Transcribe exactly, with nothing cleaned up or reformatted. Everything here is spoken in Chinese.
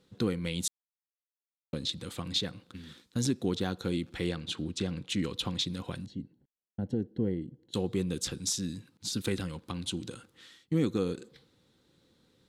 对每一次转型的方向、嗯、但是国家可以培养出这样具有创新的环境，那这对周边的城市是非常有帮助的。因为有个